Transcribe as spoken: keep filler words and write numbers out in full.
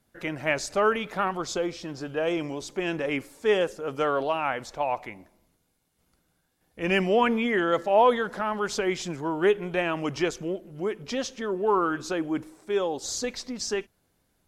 American has thirty conversations a day and will spend a fifth of their lives talking. And in one year, if all your conversations were written down with just, with just your words, they would fill sixty-six